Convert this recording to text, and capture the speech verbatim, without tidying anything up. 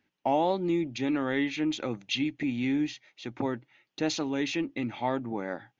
All new generations of G P Us support tessellation in hardware.